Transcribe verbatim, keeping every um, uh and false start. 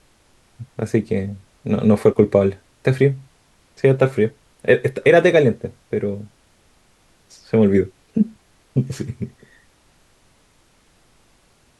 Así que no, no fue el culpable. Está frío. Sí, está frío. E- est- Era té caliente, pero se me olvidó. Sí.